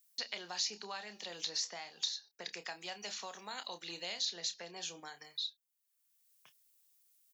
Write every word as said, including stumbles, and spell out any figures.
el va situar entre els estels, perquè canviant de forma oblidés les penes humanes.